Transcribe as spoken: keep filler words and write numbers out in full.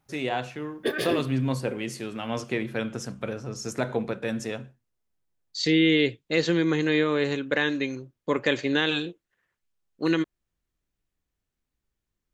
Sí, Azure son los mismos servicios, nada más que diferentes empresas. Es la competencia. Sí, eso me imagino yo es el branding, porque al final una